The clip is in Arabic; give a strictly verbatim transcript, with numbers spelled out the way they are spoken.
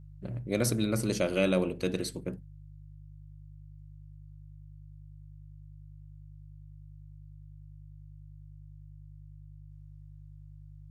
يناسب للناس اللي شغالة واللي بتدرس وكده.